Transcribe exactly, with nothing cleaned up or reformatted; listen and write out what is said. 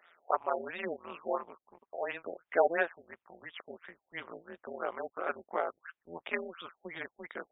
a maioria dos órgãos ainda carecem de políticos conseguiram eleitoralmente adequados, o que não se explica